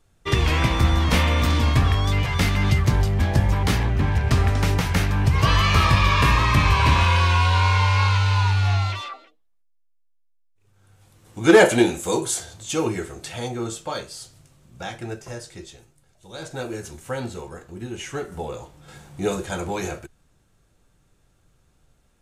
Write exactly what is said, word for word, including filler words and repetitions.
Well, good afternoon, folks. It's Joe here from Tango Spice, back in the test kitchen. So last night we had some friends over and we did a shrimp boil. You know, the kind of boil you have.